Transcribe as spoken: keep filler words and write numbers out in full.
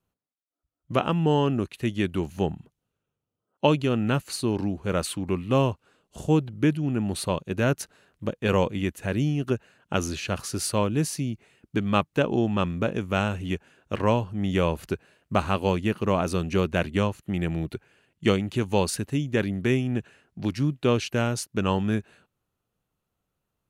و اما نکته دوم، آیا نفس و روح رسول الله خود بدون مساعدت و ارائه طریق از شخص ثالثی به مبدأ و منبع وحی راه می‌یافت و حقایق را از آنجا دریافت می‌نمود، یا اینکه واسطه‌ای در این بین وجود داشته است به نام